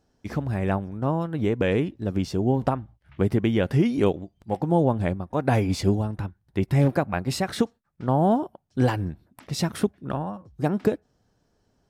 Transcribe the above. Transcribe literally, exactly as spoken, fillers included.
không hài lòng nó nó dễ bể là vì sự quan tâm. Vậy thì bây giờ thí dụ một cái mối quan hệ mà có đầy sự quan tâm thì theo các bạn cái xác suất nó lành, cái xác suất nó gắn kết